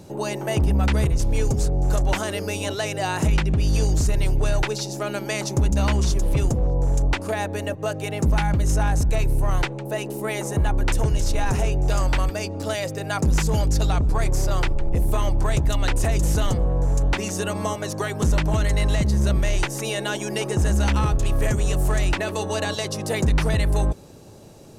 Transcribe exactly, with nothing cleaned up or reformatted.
Wouldn't make it my greatest muse. Couple hundred million later, I hate to be you. Sending well wishes from the mansion with the ocean view. Crab in the bucket environments I escape from. Fake friends and opportunities, yeah, I hate them. I make plans, then I pursue them till I break some. If I don't break, I'ma take some. These are the moments great was appointed and legends are made. Seeing all you niggas as an odd, be very afraid. Never would I let you take the credit for